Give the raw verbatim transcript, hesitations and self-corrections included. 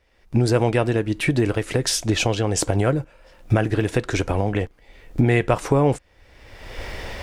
Nous avons gardé l'habitude et le réflexe d'échanger en espagnol, malgré le fait que je parle anglais. Mais parfois, on...